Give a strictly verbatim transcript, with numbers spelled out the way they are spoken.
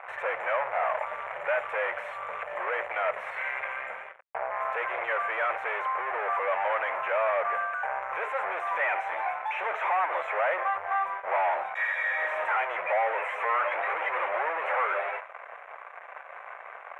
Take know-how. That takes grape nuts. Taking your fiance's poodle for a morning jog. This is Miss Fancy. She looks harmless, right? Wrong. This tiny ball of fur can put you in a world of hurt.